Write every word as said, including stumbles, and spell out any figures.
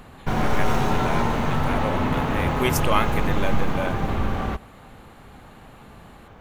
Questo anche del, del